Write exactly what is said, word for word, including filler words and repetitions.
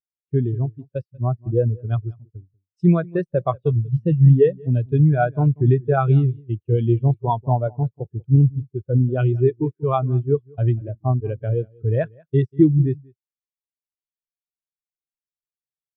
que les gens puissent facilement accéder à nos commerces de centre-ville. Six mois de test à partir du dix-sept juillet, on a tenu à attendre que l'été arrive et que les gens soient un peu en vacances pour que tout le monde puisse se familiariser au fur et à mesure avec la fin de la période scolaire. Et si au bout des